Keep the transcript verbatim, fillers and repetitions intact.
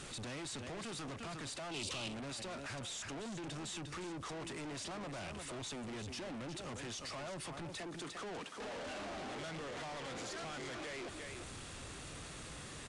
Today, supporters of the Pakistani Prime Minister have stormed into the Supreme Court in Islamabad, forcing the adjournment of his trial for contempt of court. The Member of Parliament has climbed the gate.